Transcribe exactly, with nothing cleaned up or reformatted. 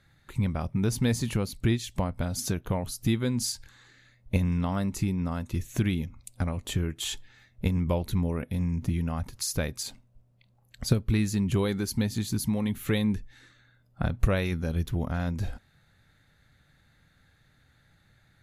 talking about. And this message was preached by Pastor Carl Stevens in nineteen ninety-three at our church in Baltimore in the United States. So please enjoy this message this morning, friend. I pray that it will add